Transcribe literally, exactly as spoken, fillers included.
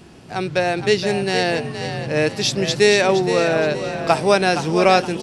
ام بيجن تشمشتي او قحوانا زهورات